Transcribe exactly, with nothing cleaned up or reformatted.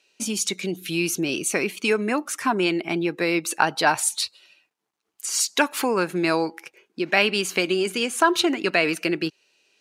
used to confuse me. So if your milks come in and your boobs are just stock full of milk, your baby's feeding, is the assumption that your baby's going to be